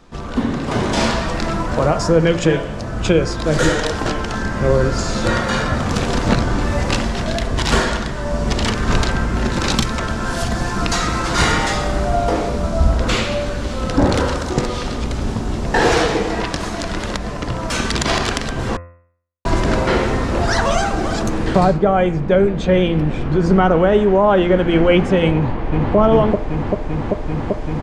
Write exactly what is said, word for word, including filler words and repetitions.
Well, that's the milkshake. Cheers. Thank you. No worries. Five Guys don't change. Doesn't matter where you are, you're going to be waiting quite a long